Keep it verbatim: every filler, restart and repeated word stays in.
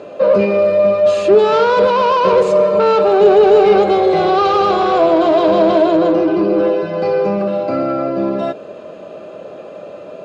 Shadows cover the